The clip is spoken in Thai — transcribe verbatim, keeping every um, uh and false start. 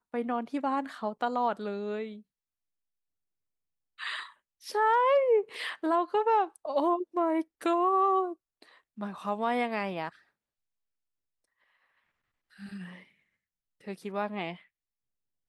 ไปนอนที่บ้านเขาตลอดเลย ใช่ เราก็แบบ Oh my god หมายความว่ายังไงอะ? เธอคิดว่าไง?